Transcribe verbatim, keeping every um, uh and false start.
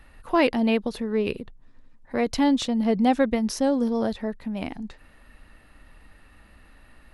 quite unable to read. Her attention had never been so little at her command.